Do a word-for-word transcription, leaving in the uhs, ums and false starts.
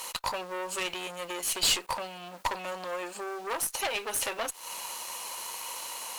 com o Wolverine ali, assistir com o meu noivo, gostei, gostei bastante.